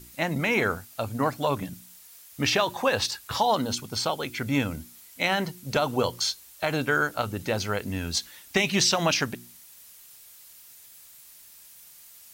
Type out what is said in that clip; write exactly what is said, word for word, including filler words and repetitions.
and mayor of North Logan, Michelle Quist, columnist with the Salt Lake Tribune, and Doug Wilkes, editor of the Deseret News. Thank you so much for being